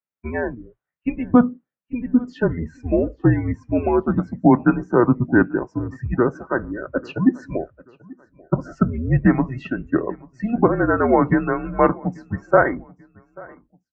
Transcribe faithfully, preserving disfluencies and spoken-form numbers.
Hindi ba hindi ba't siya mismo siya yung mismo mga taga-suporta ni Sara Duterte ang sumisira sa kanya at siya mismo? Tapos sasabihin niya demolition job. Sino ba ang nananawagan ng Marcos resign?